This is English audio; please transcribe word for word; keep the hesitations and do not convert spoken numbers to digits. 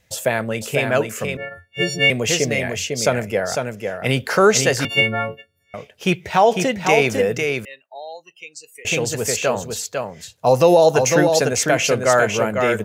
family came family out from came, his name was Shimei, name was Shimei, son of Gera, son of Gera, and he cursed and he, as he out. He pelted, he pelted David, David and all the king's officials, king's with, officials stones. with stones. Although all the Although troops all and the, the special guard were on David's